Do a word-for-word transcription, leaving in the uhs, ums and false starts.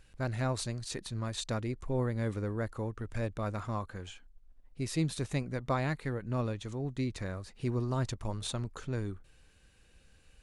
Van Helsing sits in my study poring over the record prepared by the Harkers. He seems to think that by accurate knowledge of all details he will light upon some clue.